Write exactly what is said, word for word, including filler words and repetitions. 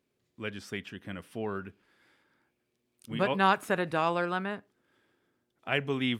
legislature can afford. We but all, not set a dollar limit? I believe